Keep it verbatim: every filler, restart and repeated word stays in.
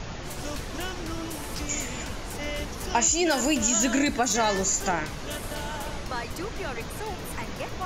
Афина, выйди из игры, пожалуйста.